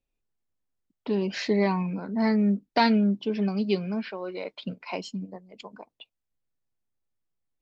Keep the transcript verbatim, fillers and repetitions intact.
对，是这样的，但但就是能赢的时候也挺开心的那种感觉。